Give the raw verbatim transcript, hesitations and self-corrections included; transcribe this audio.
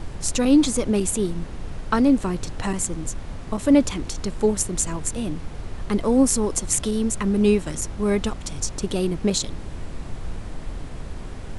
Strange as it may seem, uninvited persons often attempted to force themselves in, and all sorts of schemes and manoeuvres were adopted to gain admission.